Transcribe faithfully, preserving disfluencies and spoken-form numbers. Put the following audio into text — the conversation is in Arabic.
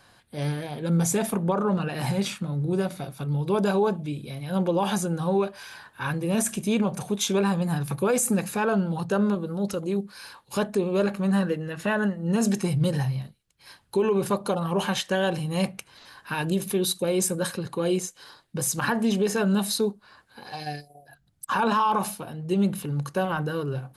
آه لما سافر بره ما لقاهاش موجودة. ف- فالموضوع ده هو بي يعني أنا بلاحظ إن هو عند ناس كتير ما بتاخدش بالها منها. فكويس إنك فعلا مهتم بالنقطة دي و- وخدت بالك منها، لأن فعلا الناس بتهملها يعني. كله بيفكر أنا هروح أشتغل هناك، هجيب فلوس كويسة، دخل كويس، بس محدش بيسأل نفسه آه هل هعرف أندمج في المجتمع ده ولا لأ.